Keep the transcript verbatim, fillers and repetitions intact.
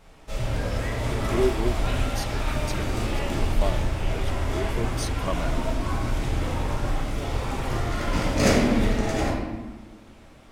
Come out.